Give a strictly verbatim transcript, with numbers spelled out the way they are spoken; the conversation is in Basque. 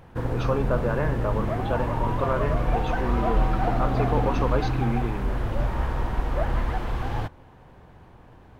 Sexualitatearen eta gorputzaren kontrolaren eskubideak jokatzeko oso gaizki ibili ginen.